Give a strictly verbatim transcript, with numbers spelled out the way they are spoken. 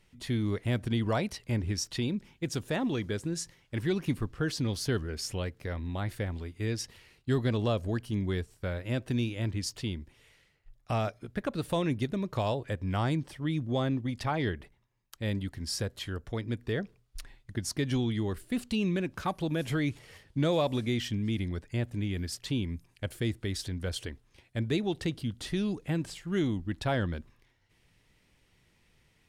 To Anthony Wright and his team. It's a family business, and if you're looking for personal service like uh, my family is, you're going to love working with uh, Anthony and his team. Uh, pick up the phone and give them a call at nine three one retired, and you can set your appointment there. You could schedule your fifteen-minute complimentary, no-obligation meeting with Anthony and his team at Faith-Based Investing, and they will take you to and through retirement.